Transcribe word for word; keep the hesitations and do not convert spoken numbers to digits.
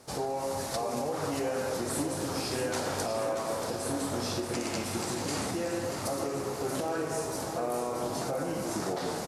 то многие присутствующие, присутствующие при институте как бы пытались утихомирить его.